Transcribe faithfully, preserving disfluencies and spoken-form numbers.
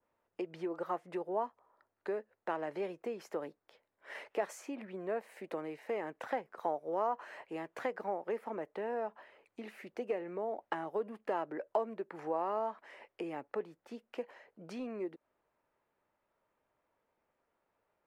et biographe du roi que par la vérité historique. Car si Louis neuf fut en effet un très grand roi et un très grand réformateur, il fut également un redoutable homme de pouvoir et un politique digne de